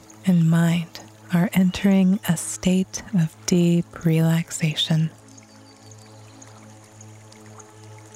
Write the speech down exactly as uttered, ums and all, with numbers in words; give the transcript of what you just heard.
and mind are entering a state of deep relaxation.